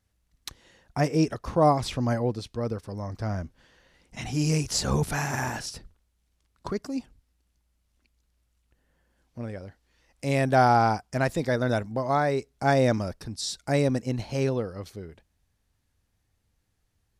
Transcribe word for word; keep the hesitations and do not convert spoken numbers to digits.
I ate across from my oldest brother for a long time, and he ate so fast. Quickly? One or the other. And uh, and I think I learned that. Well, I I am a cons- I am an inhaler of food.